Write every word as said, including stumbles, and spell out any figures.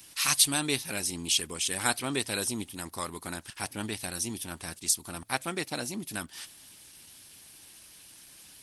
حتما بهتر از این میشه باشه، حتما بهتر از این میتونم کار بکنم، حتما بهتر از این میتونم تدریس بکنم، حتما بهتر از این میتونم